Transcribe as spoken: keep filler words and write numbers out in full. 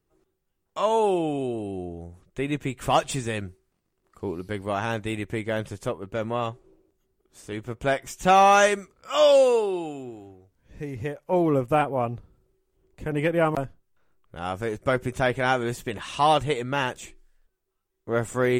Oh, D D P clutches him. Caught the big right hand. D D P going to the top with Benoit. Superplex time. Oh, he hit all of that one. Can he get the armor? No, I think it's both been taken out. It's been a hard hitting match. Referee